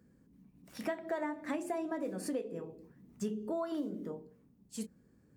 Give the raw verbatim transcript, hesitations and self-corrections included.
企画から開催までのすべてを実行委員と